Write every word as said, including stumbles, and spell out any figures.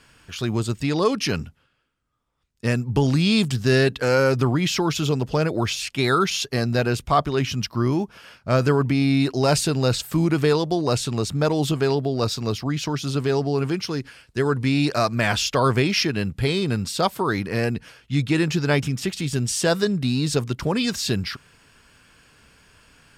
actually was a theologian and believed that uh, the resources on the planet were scarce and that as populations grew, uh, there would be less and less food available, less and less metals available, less and less resources available, and eventually there would be uh, mass starvation and pain and suffering. And you get into the nineteen sixties and seventies of the twentieth century,